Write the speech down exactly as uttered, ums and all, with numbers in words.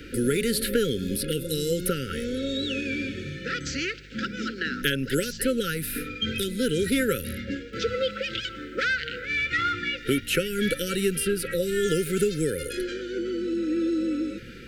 greatest films of all time. That's it. Come on now. And brought to life a little hero. Jiminy Cricket? Right. Who charmed audiences all over the world.